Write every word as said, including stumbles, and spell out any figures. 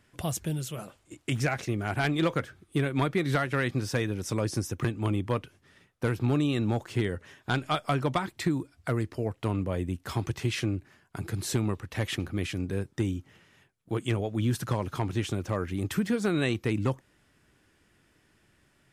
Pos bin as well. Exactly, Matt. And you look at, you know, it might be an exaggeration to say that it's a licence to print money, but there's money in muck here. And I, I'll go back to a report done by the Competition and Consumer Protection Commission, the, the what, you know, what we used to call the Competition Authority. In two thousand eight, they looked